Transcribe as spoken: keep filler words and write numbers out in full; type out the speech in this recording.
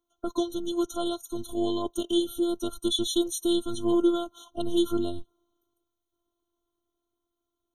Er komt een nieuwe trajectcontrole op de E veertig tussen Sint-Stevens-Woluwe en Heverlee.